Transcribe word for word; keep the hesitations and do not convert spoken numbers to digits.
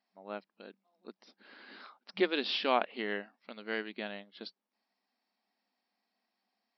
on the left, but let's let's give it a shot here from the very beginning. Just